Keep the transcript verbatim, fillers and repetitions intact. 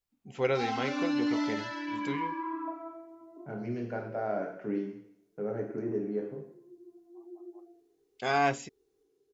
Fuera de Michael, yo creo que Eddie. ¿El tuyo? A mí me encanta Creed. ¿Sabes de Creed, el viejo? Ah, sí.